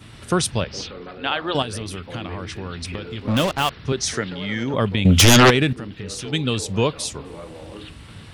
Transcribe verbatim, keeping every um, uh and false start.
first place. Now, I realize those are kind of harsh words, but if no outputs from you are being generated from consuming those books or